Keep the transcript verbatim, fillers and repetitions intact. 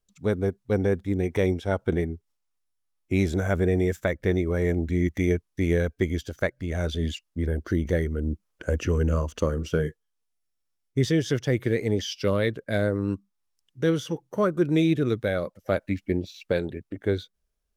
when the when the you know games happening, he isn't having any effect anyway, and the the the uh, biggest effect he has is you know pre-game and uh, during halftime. So he seems to have taken it in his stride. Um, there was some quite good needle about the fact he's been suspended, because